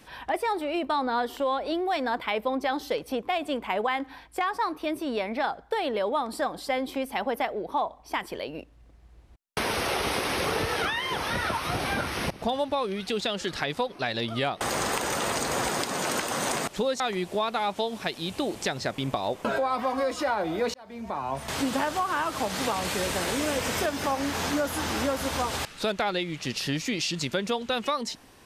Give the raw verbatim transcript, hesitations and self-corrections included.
而气象局预报呢说，因为呢台风将水汽带进台湾，加上天气炎热，对流旺盛，山区才会在午后下起雷雨。 狂风暴雨就像是台风来了一样，除了下雨刮大风，还一度降下冰雹。刮风又下雨又下冰雹，比台风还要恐怖吧？我觉得，因为阵风又是雨又是风。虽然大雷雨只持续十几分钟，但放起